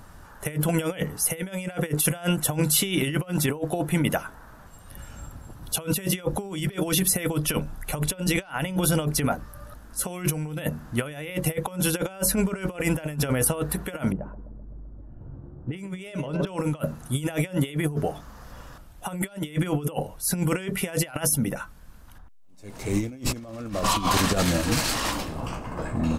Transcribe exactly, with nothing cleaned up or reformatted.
대통령을 세 명이나 배출한 정치 일 번지로 꼽힙니다. 전체 지역구 이백오십삼 곳 중 격전지가 아닌 곳은 없지만 서울 종로는 여야의 대권주자가 승부를 벌인다는 점에서 특별합니다. 링 위에 먼저 오른 건 이낙연 예비후보. 황교안 예비후보도 승부를 피하지 않았습니다. 제 개인의 희망을 말씀드리자면 음,